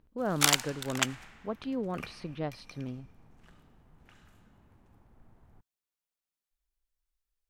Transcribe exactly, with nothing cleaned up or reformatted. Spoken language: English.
Well, my good woman, what do you want to suggest to me?